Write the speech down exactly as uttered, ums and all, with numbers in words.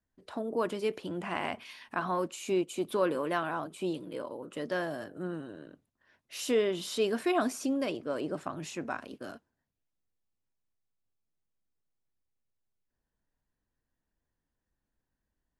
通过这些平台，然后去去做流量，然后去引流，我觉得嗯是是一个非常新的一个一个方式吧，一个